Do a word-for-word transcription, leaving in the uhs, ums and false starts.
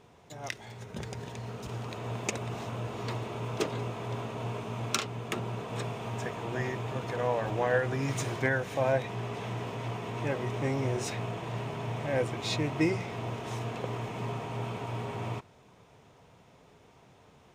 ครับtake a lead, look at all our wire leads and verify everything is as it should be.